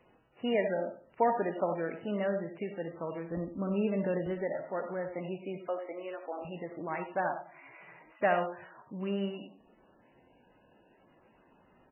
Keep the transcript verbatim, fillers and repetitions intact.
he is a four-footed soldier. He knows his two-footed soldiers. And when we even go to visit at Fort Bliss and he sees folks in uniform, he just lights up. So we